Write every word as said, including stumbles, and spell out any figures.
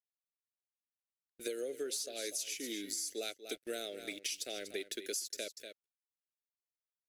Their oversized shoes slapped the ground each time they took a step.